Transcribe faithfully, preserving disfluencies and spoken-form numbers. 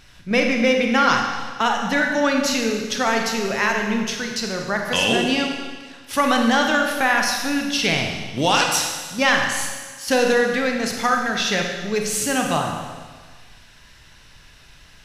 Maybe, maybe not. Uh, they're going to try to add a new treat to their breakfast oh. menu from another fast food chain. What? Yes. So they're doing this partnership with Cinnabon.